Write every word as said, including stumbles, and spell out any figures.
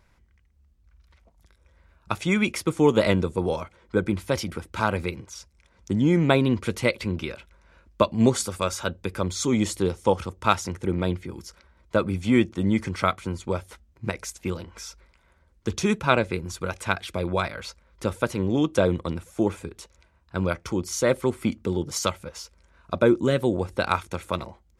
A few weeks before the end of the war, we had been fitted with paravanes, the new mining protecting gear, but most of us had become so used to the thought of passing through minefields that we viewed the new contraptions with mixed feelings. The two paravanes were attached by wires to a fitting low down on the forefoot and were towed several feet below the surface, about level with the after funnel,